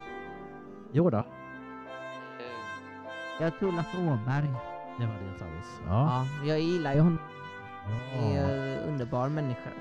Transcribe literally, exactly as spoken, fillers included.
Jo då. Eh. Jag tror att Åberg. Det var det jag sa visst. Ja. Ja, jag gillar ju honom. Ja. Det är en underbar människa.